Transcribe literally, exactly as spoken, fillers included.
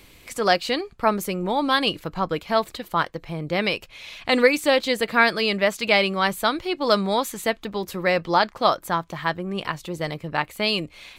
Next election, promising more money for public health to fight the pandemic. And researchers are currently investigating why some people are more susceptible to rare blood clots after having the AstraZeneca vaccine.